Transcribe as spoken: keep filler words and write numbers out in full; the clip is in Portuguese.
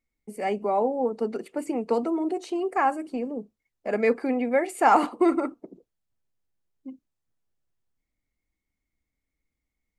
É igual todo, tipo assim, todo mundo tinha em casa aquilo. Era meio que universal.